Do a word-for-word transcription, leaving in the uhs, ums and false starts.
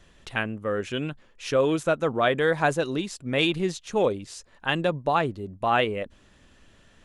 ten version shows that the writer has at least made his choice and abided by it.